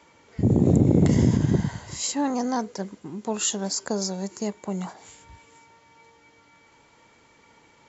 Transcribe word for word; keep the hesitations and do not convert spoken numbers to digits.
все не надо больше рассказывать я понял